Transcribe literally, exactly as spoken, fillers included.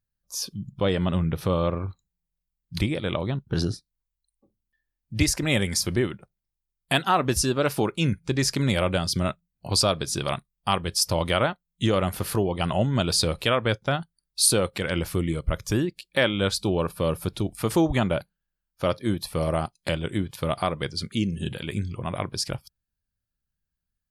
vad är man under för del i lagen? Precis. Diskrimineringsförbud. En arbetsgivare får inte diskriminera den som är hos arbetsgivaren. Arbetstagare gör en förfrågan om eller söker arbete, söker eller fullgör praktik eller står för förfogande för att utföra eller utföra arbete som inhyrd eller inlånad arbetskraft.